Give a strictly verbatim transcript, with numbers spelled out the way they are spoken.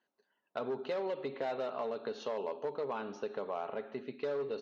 Aboqueu la picada a la cassola poc abans d'acabar, rectifiqueu de